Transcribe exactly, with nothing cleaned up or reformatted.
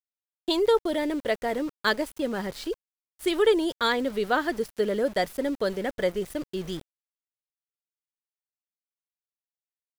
హిందూ పురాణం ప్రకారం అగస్త్య మహర్షి శివుడిని ఆయన వివాహ దుస్తులలో దర్శనం పొందిన ప్రదేశం ఇది.